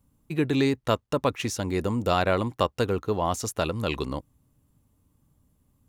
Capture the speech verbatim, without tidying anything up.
ചണ്ഡീഗഡിലെ തത്ത പക്ഷി സങ്കേതം ധാരാളം തത്തകൾക്ക് വാസസ്ഥലം നൽകുന്നു.